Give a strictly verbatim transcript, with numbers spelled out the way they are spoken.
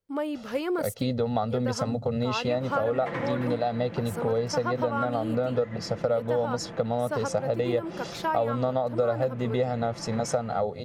أكيد هم عندهم بيسموه كورنيش يعني، فأقول لأ دي من الأماكن الكويسة جدا إن أنا نقدر نسافرها جوه مصر كمناطق ساحلية، أو إن أنا أقدر أهدي بيها نفسي مثلا، أو